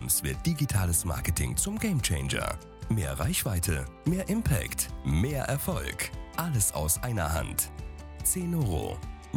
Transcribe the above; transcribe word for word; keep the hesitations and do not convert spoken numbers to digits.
wird digitales Marketing zum Gamechanger. Mehr Reichweite, mehr Impact, mehr Erfolg. Alles aus einer Hand. Zenoro.